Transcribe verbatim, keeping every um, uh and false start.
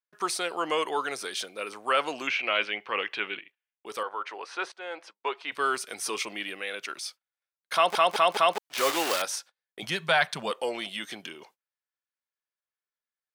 percent remote organization that is revolutionizing productivity with our virtual assistants, bookkeepers, and social media managers. Compound, compound, comp, juggle less, and get back to what only you can do.